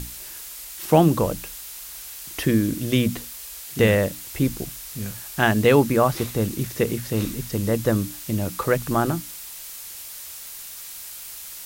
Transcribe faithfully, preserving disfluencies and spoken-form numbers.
from God to lead their yeah. people. Yeah. And they will be asked if they if they if they if they led them in a correct manner,